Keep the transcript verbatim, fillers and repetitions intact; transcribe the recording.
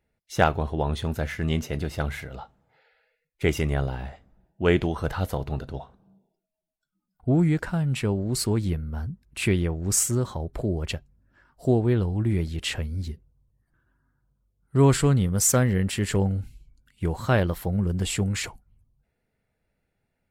夏官和王兄在十年前就相识了，这些年来唯独和他走动得多。吴瑜看着无所隐瞒，却也无丝毫破绽。霍威楼略一沉吟。若说你们三人之中有害了冯仑的凶手，